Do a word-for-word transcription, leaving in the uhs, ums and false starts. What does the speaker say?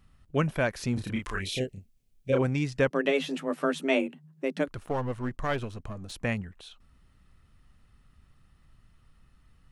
One fact seems to be pretty certain, that when these depredations were first made, they took the form of reprisals upon the Spaniards.